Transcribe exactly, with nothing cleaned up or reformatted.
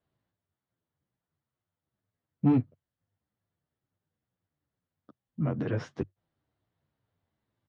مم. مدرسة